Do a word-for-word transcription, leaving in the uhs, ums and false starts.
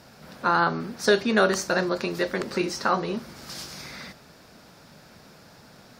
Um, so if you notice that I'm looking different, please tell me.